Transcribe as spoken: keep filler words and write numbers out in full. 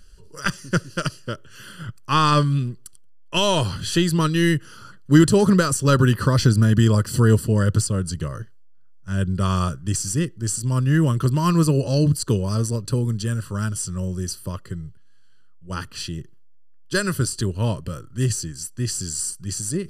um, oh, she's my new. We were talking about celebrity crushes maybe like three or four episodes ago. And uh, this is it. This is my new one because mine was all old school. I was like talking Jennifer Aniston, all this fucking whack shit. Jennifer's still hot, but this is this is this is it.